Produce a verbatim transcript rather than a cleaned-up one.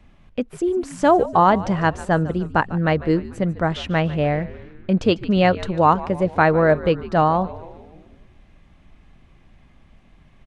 It seemed so odd to have somebody button my boots and brush my hair and take me out to walk as if I were a big doll.